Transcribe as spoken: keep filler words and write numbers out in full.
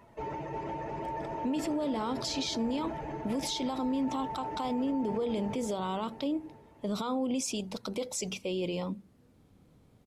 Mi twala aqcic-nni bu teclaɣmin tarqaqanin d wallen tizraraqin, dɣa ul-is yeddeqdiq seg tayri.